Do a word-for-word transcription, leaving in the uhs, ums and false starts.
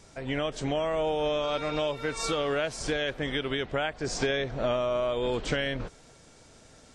You know, tomorrow, uh, I don't know if it's a rest day. I think it'll be a practice day. Uh, we'll train.